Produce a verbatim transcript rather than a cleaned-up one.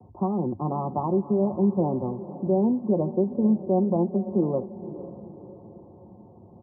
Time on our body care and candles. Then get a fifteen stem bunch of tulips.